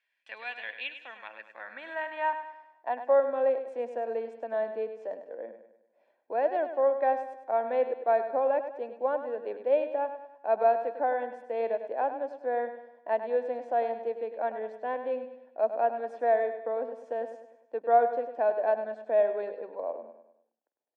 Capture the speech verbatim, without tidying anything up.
The weather informally for millennia and formally since at least the nineteenth century. Weather forecasts are made by collecting quantitative data about the current state of the atmosphere and using scientific understanding of atmospheric processes to project how the atmosphere will evolve.